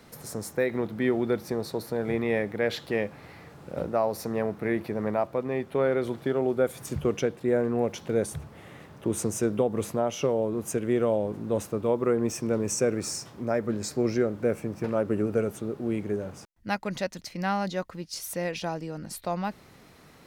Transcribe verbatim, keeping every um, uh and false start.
sam stegnut bio u udarcima s osnovne linije, greške, dao sam njemu prilike da me napadne i to je rezultiralo u deficitu od četiri jedan i nula četrdeset. Tu sam se dobro snašao, odservirao dosta dobro i mislim da mi je servis najbolje služio, definitivno najbolji udarac u igri danas. Nakon četvrtfinala Đoković se žalio na stomak.